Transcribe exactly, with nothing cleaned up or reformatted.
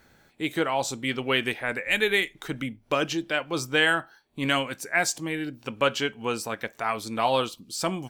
It could also be the way they had to edit it. It could be budget that was there. You know, it's estimated the budget was like a thousand dollars. Some